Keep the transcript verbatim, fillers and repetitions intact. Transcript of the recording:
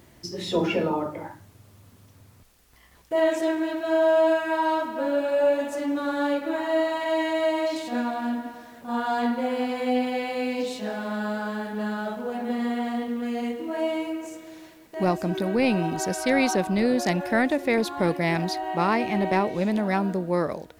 the social order. There's a river of birds in migration, a nation of women with wings. Welcome to Wings, a series of news and current affairs programs by and about women around the world.